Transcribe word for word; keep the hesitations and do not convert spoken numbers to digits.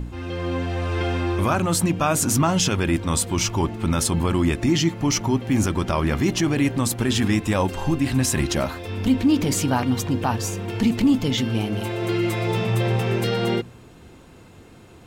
Varnostni pas zmanjša verjetnost poškodb, nas obvaruje težjih poškodb in zagotavlja večjo verjetnost preživetja ob hudih nesrečah. Pripnite si varnostni pas, pripnite življenje.